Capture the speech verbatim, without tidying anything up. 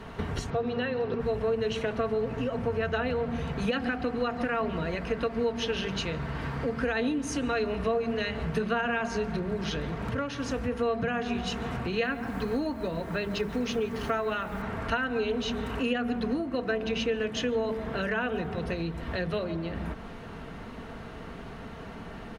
Wspominają drugą wojnę światową i opowiadają, jaka to była trauma, jakie to było przeżycie. Ukraińcy mają wojnę dwa razy dłużej. Proszę sobie wyobrazić, jak długo będzie później trwała pamięć i jak długo będzie się leczyło rany po tej wojnie.